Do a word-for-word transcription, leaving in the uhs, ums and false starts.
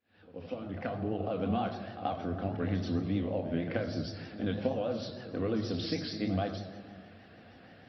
We're trying to cut ball overnight after a comprehensive review of their cases, and it follows the release of six inmates